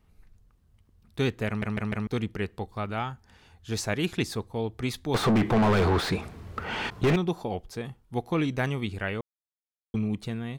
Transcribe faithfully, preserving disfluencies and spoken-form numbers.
To je termín, ktorý predpokladá, že sa rýchly sokol prispôsobí pomalej husi. Jednoducho obce v okolí daňových rajov sú nútené